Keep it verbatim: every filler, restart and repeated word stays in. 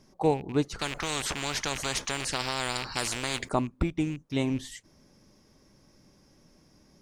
Morocco, which controls most of Western Sahara, has made competing claims.